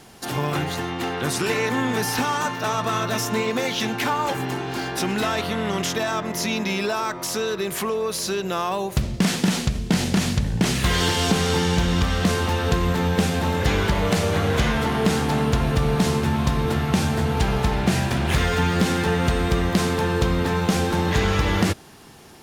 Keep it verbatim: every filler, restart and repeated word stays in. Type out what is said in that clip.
Das Leben ist hart, aber das nehme ich in Kauf. Zum Leichen und Sterben ziehen die Lachse den Fluss hinauf.